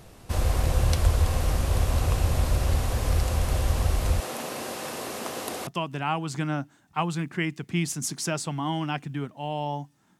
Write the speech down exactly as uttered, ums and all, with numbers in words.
I thought that I was gonna I was gonna create the peace and success on my own. I could do it all